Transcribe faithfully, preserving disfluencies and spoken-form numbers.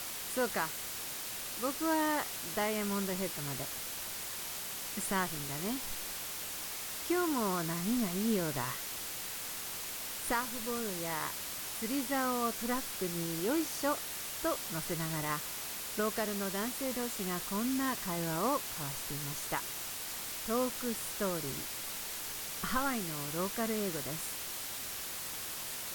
そうか。僕はダイヤモンドヘッドまで。サーフィンだね。今日も波がいいようだ。サーフボードや釣り竿をトラックによいしょと乗せながら、ローカルの男性同士がこんな会話を交わしていました。トークストーリー。ハワイのローカル英語です。